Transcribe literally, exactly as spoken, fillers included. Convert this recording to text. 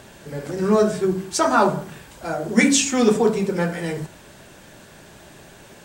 Amendment in order to somehow uh, reach through the fourteenth Amendment and